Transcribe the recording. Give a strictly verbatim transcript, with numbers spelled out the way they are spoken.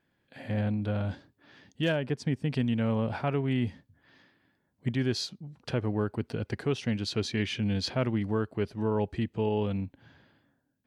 And uh, yeah, it gets me thinking, you know, how do we, we do this type of work with the, at the Coast Range Association is how do we work with rural people and